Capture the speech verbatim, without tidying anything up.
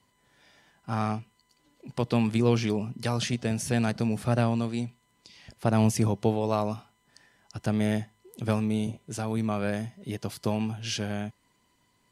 A potom vyložil ďalší ten sen aj tomu faraónovi. Faraón si ho povolal a tam je veľmi zaujímavé, je to v tom, že